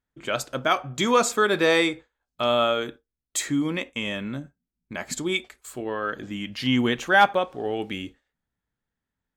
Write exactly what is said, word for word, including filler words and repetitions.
just about do us for today. Uh, tune in next week for the G-Witch wrap-up, where we'll be